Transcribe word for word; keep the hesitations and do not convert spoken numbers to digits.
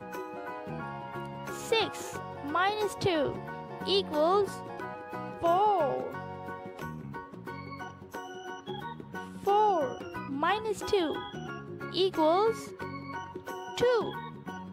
six minus two equals four. four minus two equals two.